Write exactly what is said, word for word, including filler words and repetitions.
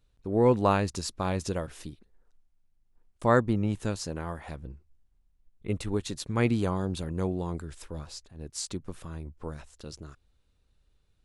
The world lies despised at our feet, far beneath us and our heaven, into which its mighty arms are no longer thrust, and its stupefying breath does not